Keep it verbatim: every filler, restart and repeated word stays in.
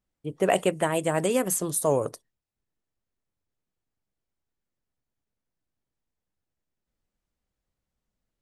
دي بتبقى كبده عادي عاديه بس مستورده.